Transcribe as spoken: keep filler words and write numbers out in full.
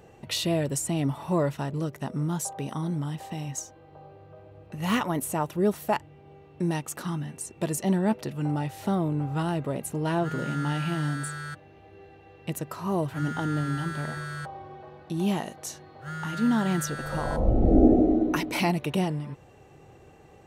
share the same horrified look that must be on my face. That went south real fa- Max comments, but is interrupted when my phone vibrates loudly in my hands. It's a call from an unknown number. Yet, I do not answer the call. I panic again.